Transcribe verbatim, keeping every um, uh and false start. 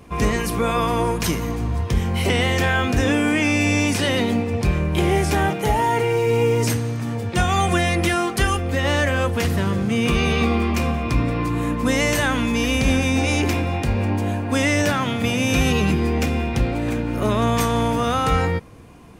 Nothing's broken, and I'm the reason. It's not that easy knowing you'll do better without me. Without me, without me. Oh,